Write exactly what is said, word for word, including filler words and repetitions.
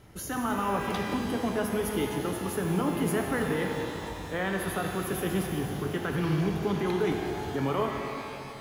semanal aqui de tudo que acontece no skate. Então, se você não quiser perder, é necessário que você seja inscrito, porque tá vindo muito conteúdo aí. Demorou?